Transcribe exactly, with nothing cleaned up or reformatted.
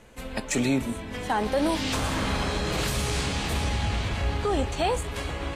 Actually Shantanu तू इथेच?